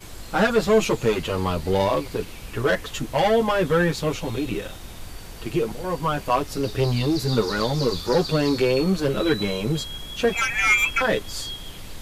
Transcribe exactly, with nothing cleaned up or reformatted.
I have a social page on my blog that directs to all my various social media to get more of my thoughts and opinions in the realm of role-playing games and other games. Check out Heights.